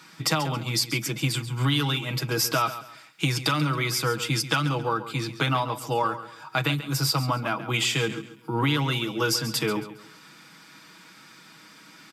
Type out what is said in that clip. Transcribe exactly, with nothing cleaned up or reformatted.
You tell when he speaks that he's really into this stuff. He's done the research, he's done the work, he's been on the floor. I think this is someone that we should really listen to.